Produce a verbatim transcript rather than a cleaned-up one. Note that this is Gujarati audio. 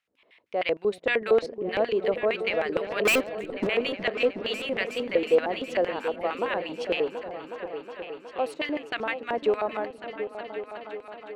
ત્યારે બુસ્ટર ડોઝ ન લીધો હોય તેવા લોકોને વહેલી તકે બીજી રસી લઈ લેવાની સલાહ આપવામાં આવી છે. ઓસ્ટ્રેલિયન સમાજમાં જોવા મળતા